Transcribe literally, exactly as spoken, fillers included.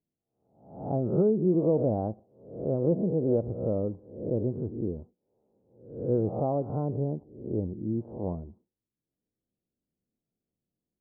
I urge you to go back and listen to the episodes that interest you. There is solid content in each one.